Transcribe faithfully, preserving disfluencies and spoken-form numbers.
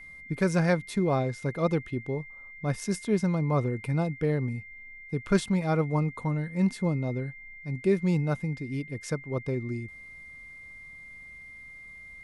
Because I have two eyes, like other people, my sisters and my mother cannot bear me. They push me out of one corner into another and give me nothing to eat except what they leave.